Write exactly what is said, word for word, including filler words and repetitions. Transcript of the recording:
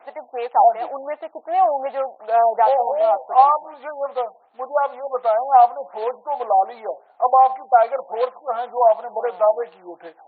Case आते हैं, उनमें से कितने होंगे जो जाते होंगे? आप मुझे मुझे आप ये बताएं, आपने फौज को बुला ली है, अब आपकी टाइगर फोर्स को हैं जो आपने बड़े दावे किए थे,